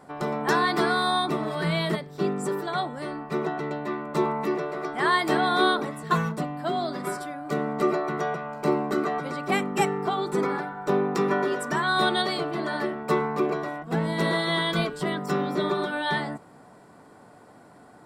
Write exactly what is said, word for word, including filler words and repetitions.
I know the way that heat's a flowing. I know it's hot to cold, it's true. But you can't get cold tonight. Heat's bound to leave your life when it transfers on the rise.